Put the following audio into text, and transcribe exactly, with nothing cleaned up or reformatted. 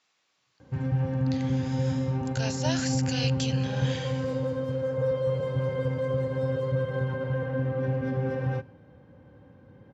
Казахское кино.